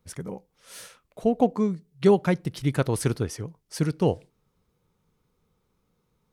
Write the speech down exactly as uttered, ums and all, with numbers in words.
ですけど、広告業界って切り方をするとですよすると